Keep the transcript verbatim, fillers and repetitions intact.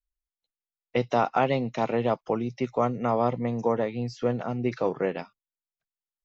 Eta haren karrera politikoan nabarmen gora egin zuen handik aurrera.